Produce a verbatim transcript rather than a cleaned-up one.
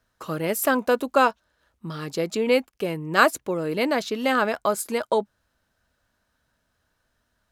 खरेंच सांगतां तुका, म्हाजे जिणेंत केन्नाच पळयलें नाशिल्लें हावें असलें अप